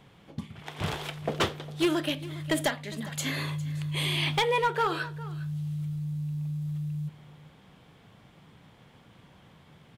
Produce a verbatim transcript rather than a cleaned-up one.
You look at this doctor's note. And then I'll go.